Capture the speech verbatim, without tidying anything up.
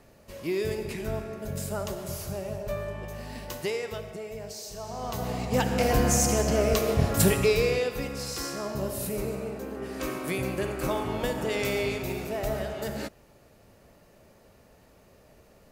Ju en kropp men fan själv. Det var det jag sa. Jag älskar dig för evigt som var fel. Vinden kom med dig min vän.